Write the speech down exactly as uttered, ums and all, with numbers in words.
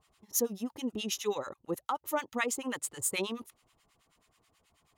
so you can be sure with upfront pricing that's the same